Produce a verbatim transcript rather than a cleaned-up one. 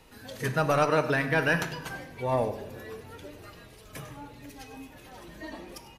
कितना बड़ा बड़ा ब्लैंकेट है, वाओ।